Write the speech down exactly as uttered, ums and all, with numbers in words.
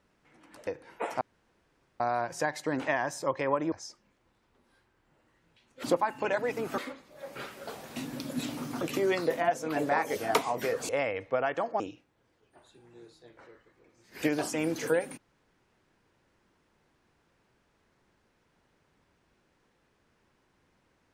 Uh, sex string S. Okay, what do you? So if I put everything from Q into S and then back again, I'll get A. But I don't want E. Do the same trick.